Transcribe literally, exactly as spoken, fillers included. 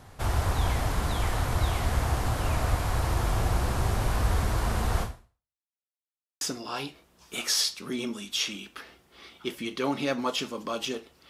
Light, extremely cheap. If you don't have much of a budget,